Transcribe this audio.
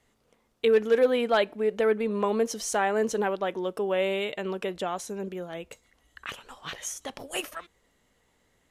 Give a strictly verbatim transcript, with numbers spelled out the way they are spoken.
it would literally, like, we, there would be moments of silence, and I would, like, look away and look at Jocelyn and be like, I don't know how to step away from